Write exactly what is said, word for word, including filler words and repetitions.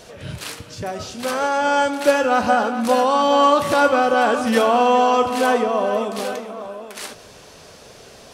چشمم برهم ما خبر از یار نیامد